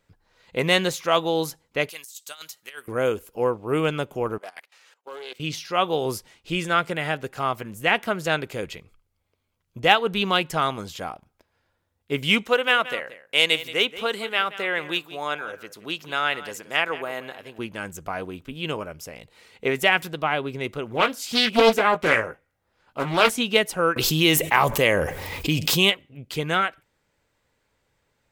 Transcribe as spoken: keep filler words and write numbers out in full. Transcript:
And then the struggles that can stunt their growth or ruin the quarterback. Or if he struggles, he's not going to have the confidence. That comes down to coaching. That would be Mike Tomlin's job. If you put him out there, and if they put him out there in week one, or if it's week nine, it doesn't matter when. I think week nine is the bye week, but you know what I'm saying. If it's after the bye week and they put, once he goes out there, unless he gets hurt, he is out there. He can't, cannot